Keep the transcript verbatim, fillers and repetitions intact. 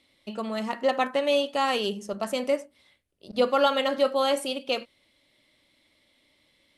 Y como es la parte médica y son pacientes, yo por lo menos yo puedo decir que